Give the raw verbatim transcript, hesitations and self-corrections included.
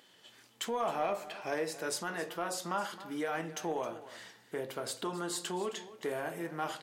Torhaft heißt, dass man etwas macht wie ein Tor. Wer etwas Dummes tut, der macht